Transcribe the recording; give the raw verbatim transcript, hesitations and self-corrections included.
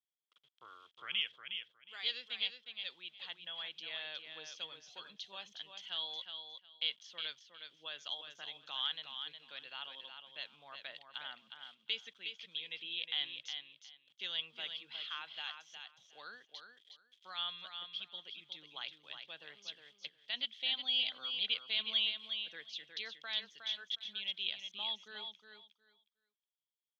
For, for any of for any of for any. Right, the other thing, right. I, thing that we had no idea was so important to us until it sort of sort of was all of a sudden gone, and we can go into that a little bit more. But um, basically, community and and feeling like you have that support from the people that you do life with, whether it's your extended family or immediate family, whether it's your dear friends, a church community, a small group.